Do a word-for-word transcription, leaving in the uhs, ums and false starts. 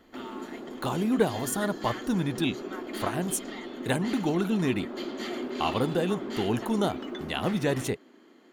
കളിയുടെ അവസാന പത്ത് മിനിറ്റിൽ ഫ്രാൻസ് രണ്ട് ഗോളുകൾ നേടി. അവർ എന്തായാലും തോൽക്കുന്നാ ഞാൻ വിചാരിച്ചേ.